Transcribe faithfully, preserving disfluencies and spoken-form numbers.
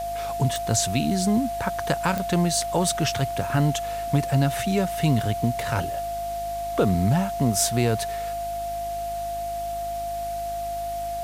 und das Wesen packte Artemis' ausgestreckte Hand mit einer vierfingrigen Kralle. Bemerkenswert,